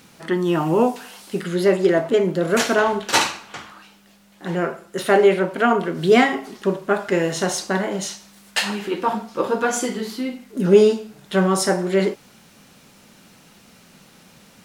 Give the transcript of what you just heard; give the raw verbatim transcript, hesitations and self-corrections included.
Preniez en haut, puis que vous aviez la peine de reprendre. Alors, il fallait reprendre bien pour pas que ça se paraisse. Oh, il ne fallait pas repasser dessus? Oui, vraiment ça bougeait.